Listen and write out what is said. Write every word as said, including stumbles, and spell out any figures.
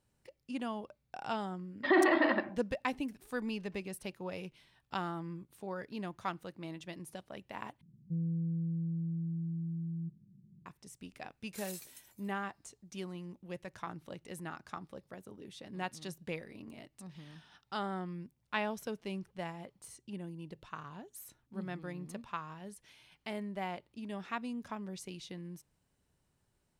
you know, um, the I think for me, the biggest takeaway um, for, you know, conflict management and stuff like that, have to speak up, because not dealing with a conflict is not conflict resolution. That's mm-hmm. just burying it. Mm-hmm. Um, I also think that, you know, you need to pause, remembering mm-hmm. to pause, and that, you know, having conversations